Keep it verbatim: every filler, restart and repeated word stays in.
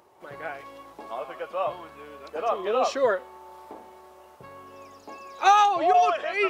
My guy. Oh, I think that's up. Oh, dude, that's get up, get up. A little short. Oh, oh you okay?